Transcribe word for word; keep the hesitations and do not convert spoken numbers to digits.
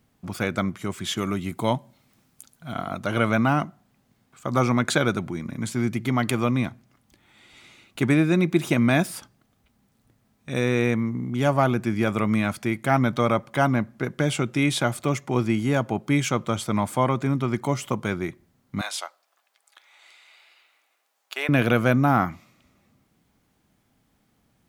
που θα ήταν πιο φυσιολογικό. Τα Γρεβενά φαντάζομαι ξέρετε που είναι, είναι στη Δυτική Μακεδονία. Και επειδή δεν υπήρχε μεθ, ε, για βάλε τη διαδρομή αυτή, κάνε τώρα, κάνε, πες ότι είσαι αυτός που οδηγεί από πίσω από το ασθενοφόρο, ότι είναι το δικό σου το παιδί μέσα. Και είναι Γρεβενά,